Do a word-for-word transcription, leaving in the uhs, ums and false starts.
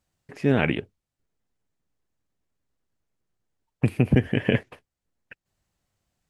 Diccionario.